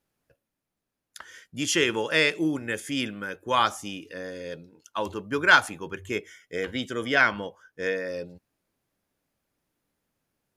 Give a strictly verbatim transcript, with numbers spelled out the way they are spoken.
Dicevo, è un film quasi eh, autobiografico perché eh, ritroviamo eh,